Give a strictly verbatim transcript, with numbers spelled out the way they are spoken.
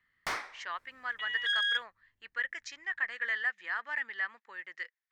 Shopping mall வந்ததுக்கு அப்புறம் இப்ப இருக்க சின்ன கடைகள் எல்லாம் வியாபாரம் இல்லாம போயிடுது.